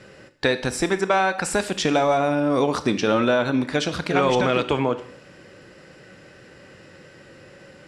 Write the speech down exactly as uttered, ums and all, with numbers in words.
תשים את זה בכספת של העורך דין שלנו, למקרה של חקירה משטרתית. לא, הוא אומר לה טוב מאוד.